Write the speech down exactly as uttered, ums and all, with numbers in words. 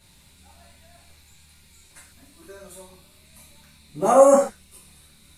ल